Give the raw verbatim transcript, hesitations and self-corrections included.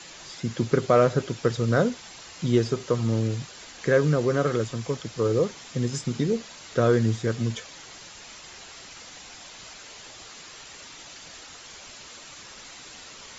si tú preparas a tu personal y eso tomó crear una buena relación con tu proveedor, en ese sentido, te va a beneficiar mucho.